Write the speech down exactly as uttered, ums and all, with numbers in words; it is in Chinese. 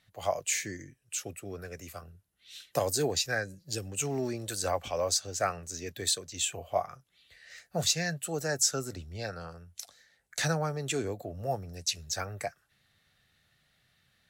不好去出租的那个地方，导致我现在忍不住录音，就只好跑到车上直接对手机说话。那我现在坐在车子里面呢，看到外面就有一股莫名的紧张感。